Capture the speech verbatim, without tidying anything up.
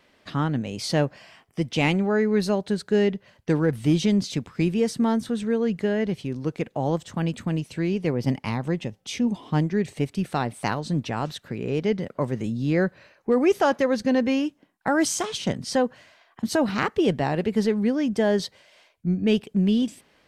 economy. So the January result is good. The revisions to previous months was really good. If you look at all of twenty twenty-three, there was an average of two hundred fifty-five thousand jobs created over the year, where we thought there was going to be a recession. So I'm so happy about it because it really does make me